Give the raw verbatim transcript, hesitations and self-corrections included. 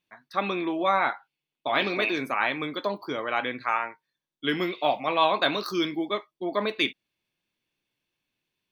ถ้ามึงรู้ว่าต่อให้มึงไม่ตื่นสายมึงก็ต้องเผื่อเวลาเดินทางหรือมึงออกมารอตั้งแต่เมื่อคืนกูก็กูก็ไม่ติด